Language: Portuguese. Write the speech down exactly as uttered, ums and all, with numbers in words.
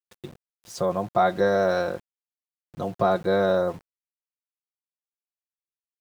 Só não paga... Não paga...